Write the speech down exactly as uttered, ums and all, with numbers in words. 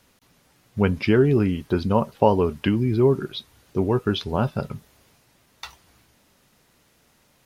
When Jerry Lee does not follow Dooley's orders, the workers laugh at him.